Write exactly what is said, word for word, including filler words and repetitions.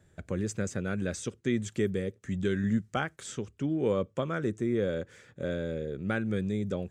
La Police nationale, de la Sûreté du Québec, puis de l'U P A C surtout, a pas mal été euh, euh, malmenée. Donc,